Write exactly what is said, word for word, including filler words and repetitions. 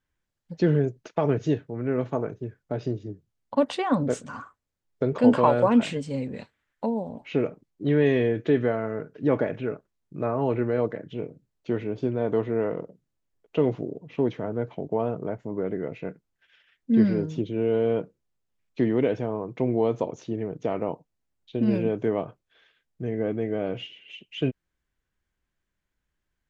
就是发短信，我们这边发短信发信息，哦，这样子的，等考跟考官直官排。接约。哦，是的，因为这边儿要改制了，南澳这边要改制了，就是现在都是政府授权的考官来负责这个事儿，就是其嗯实就有点像中国早期那种驾照，甚至嗯是对吧？那个那个是